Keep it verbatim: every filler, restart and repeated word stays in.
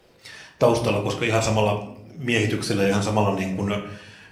taustalla, koska ihan samalla miehityksellä ja ihan samalla niin kuin